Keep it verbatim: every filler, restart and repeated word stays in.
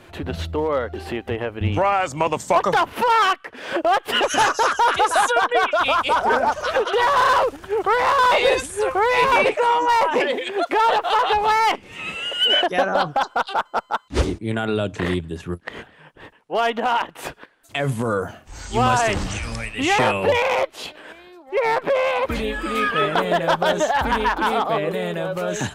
to the store to see if they have any fries, motherfucker. What the fuck? What the It's Sumi! No! Run! It's Run! Go away! Go the fuck away! Get him! You're not allowed to leave this room. Why not? Ever. You Why? must enjoy the You're show. You're a bitch! You're a bitch!